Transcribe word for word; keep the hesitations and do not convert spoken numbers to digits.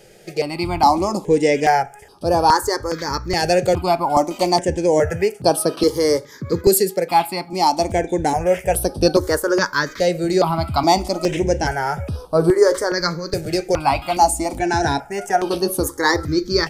Gallery में download हो जाएगा। और अब वहाँ से आप अपने आधार कार्ड को आप ऑर्डर करना चाहते हो तो ऑर्डर भी कर सकते हैं। तो कुछ इस प्रकार से अपने आधार कार्ड को डाउनलोड कर सकते हैं। तो कैसा लगा आज का ये वीडियो हमें कमेंट करके जरूर बताना, और वीडियो अच्छा लगा हो तो वीडियो को लाइक करना, शेयर करना, और आपने चैनल को सब्सक्राइब नहीं किया